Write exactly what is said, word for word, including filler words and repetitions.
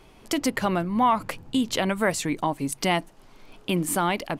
to come and mark each anniversary of his death. Inside a